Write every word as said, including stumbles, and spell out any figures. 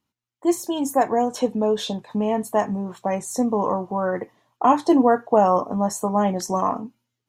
This means that relative motion commands that move by a symbol or word often work well unless the line is long.